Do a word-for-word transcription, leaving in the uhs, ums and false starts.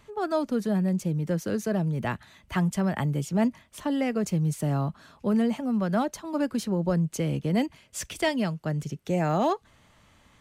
한 번호 도전하는 재미도 쏠쏠합니다. 당첨은 안 되지만 설레고 재밌어요. 오늘 행운번호 천구백구십오 번째에게는 스키장 이용권 드릴게요.